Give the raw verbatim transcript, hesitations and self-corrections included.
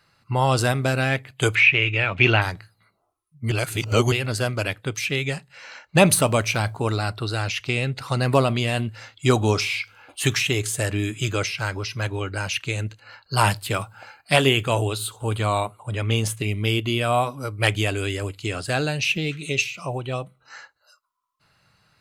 Ma az emberek többsége, a világ én az emberek többsége nem szabadságkorlátozásként, hanem valamilyen jogos, szükségszerű, igazságos megoldásként látja. Elég ahhoz, hogy a, hogy a mainstream média megjelölje, hogy ki az ellenség, és ahogy a